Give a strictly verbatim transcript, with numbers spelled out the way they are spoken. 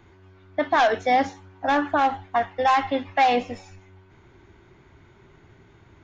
The pouches, all of whom had blackened faces.